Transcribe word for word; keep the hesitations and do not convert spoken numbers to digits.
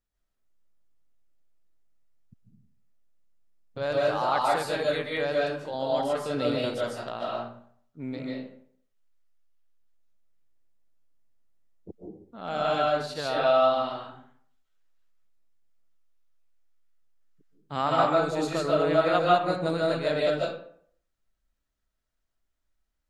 Twelfth art से करके twelfth commerce से तो नहीं कर सकता मैं। अच्छा हाँ मैं कोशिश करूंगा, अगर आप कुछ नंबर लग गया अभी तक